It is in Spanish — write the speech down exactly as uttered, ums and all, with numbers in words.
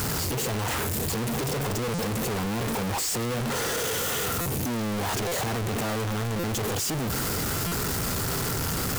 esa no, tenés que esta partida la tenés que ganar como sea y alejarte cada vez más del Manchester City.